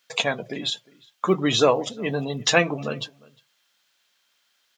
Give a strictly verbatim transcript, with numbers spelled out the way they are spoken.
canopies could result in an entanglement